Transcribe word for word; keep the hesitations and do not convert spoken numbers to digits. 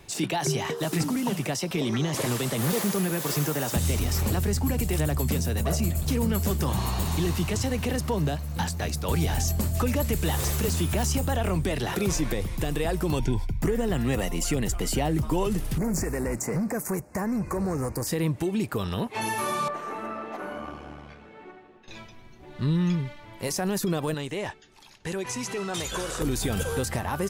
Eficacia, la frescura y la eficacia que elimina hasta el noventa y nueve punto nueve por ciento de las bacterias. La frescura que te da la confianza de decir, quiero una foto. Y la eficacia de que responda hasta historias. Colgate Plus, Fresficacia para romperla. Príncipe, tan real como tú. Prueba la nueva edición especial Gold Dulce de Leche. Nunca fue tan incómodo toser en público, ¿no? Mmm, esa no es una buena idea. Pero existe una mejor solución. Los jarabes